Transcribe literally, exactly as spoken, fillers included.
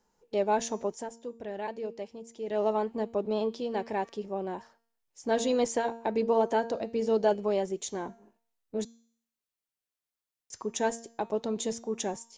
Je vášho podcastu pre radiotechnicky relevantné podmienky na krátkych vlnách. Snažíme sa, aby bola táto epizóda dvojazyčná. Vždy českú časť a potom českú časť.